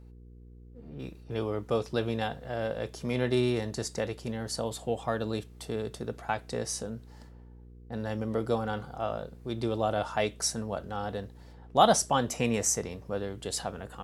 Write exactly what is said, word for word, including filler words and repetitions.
you know, we're both living at a, a community and just dedicating ourselves wholeheartedly to, to the practice. And and I remember going on, uh, we do a lot of hikes and whatnot, and a lot of spontaneous sitting, whether just having a